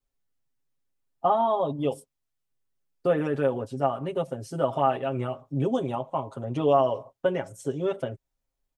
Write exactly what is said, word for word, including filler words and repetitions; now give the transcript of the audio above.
哦，有，对对对，我知道那个粉丝的话，要你要如果你要放，可能就要分两次，因为粉